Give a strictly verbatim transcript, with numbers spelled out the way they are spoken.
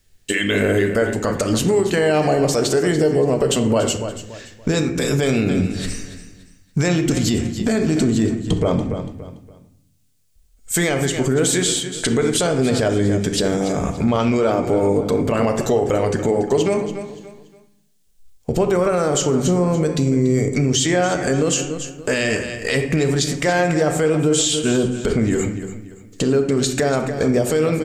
είναι υπέρ του καπιταλισμού και άμα είμαστε αριστεροί δεν μπορούμε να παίξουμε τον Bioshock. Δεν, δεν, δεν, δεν λειτουργεί. Δεν λειτουργεί το πράγμα. Φύγε να δεις που χρειώσεις, ξεμπέρδεψα, δεν έχει άλλη τέτοια μανούρα από τον πραγματικό, πραγματικό κόσμο. Οπότε ώρα να ασχοληθώ με την ουσία ενός ε, εκνευριστικά ενδιαφέροντος ε, παιχνιδιού. Και λέω εκνευριστικά ενδιαφέρον